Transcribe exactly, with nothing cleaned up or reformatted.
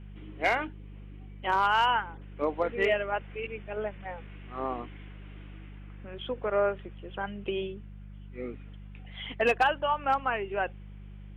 હે? હા તો પછી યાર વાત કરી કાલે મેં. હા શું કરો છો? શાંતિ. એટલે કાલ તો અમે અમારી જ વાત